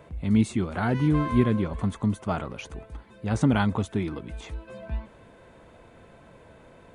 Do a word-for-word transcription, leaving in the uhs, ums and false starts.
emisiju o radiju i radiofonskom stvaralaštvu. Ja sam Ranko Stojilović.